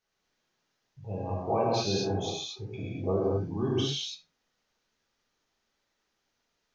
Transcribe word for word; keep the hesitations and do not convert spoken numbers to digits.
They have white circles if you divide them in groups.